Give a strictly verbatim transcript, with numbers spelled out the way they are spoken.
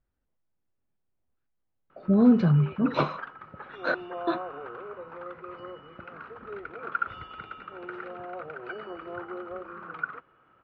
공황장애요?